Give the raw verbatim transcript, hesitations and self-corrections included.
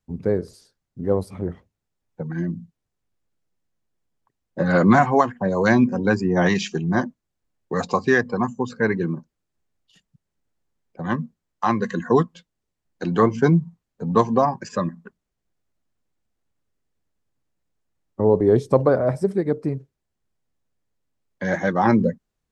ممتاز، إجابة صحيحة. تمام. آه ما هو الحيوان الذي يعيش في الماء ويستطيع التنفس خارج الماء؟ تمام. عندك الحوت، الدولفين، الضفدع، السمك. هو بيعيش، طب احذف لي إجابتين. آه هيبقى عندك